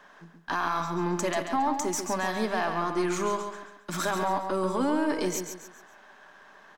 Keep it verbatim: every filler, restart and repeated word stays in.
à remonter la pente? Est-ce qu'on arrive à avoir des jours vraiment heureux? Est-ce...